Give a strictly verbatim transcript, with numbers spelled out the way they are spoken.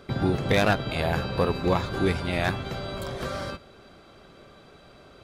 perak ya per buah kuehnya ya.